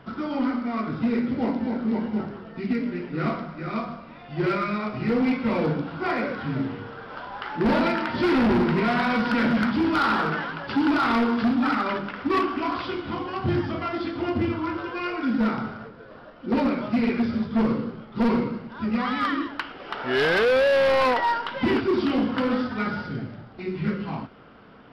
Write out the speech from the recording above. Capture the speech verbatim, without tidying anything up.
Come on, high fivers. Yeah, come on, come on, come on, come on. You getting it? Yup, yup, yup. Here we go. Thank you. One, two. Yes, yes. Too loud. Too loud, too loud. Look, y'all should come up here. Somebody should come up here and ring the monitors out. One, yeah, this is good. Good. Can y'all hear me? Yeah. This is your first lesson in hip-hop.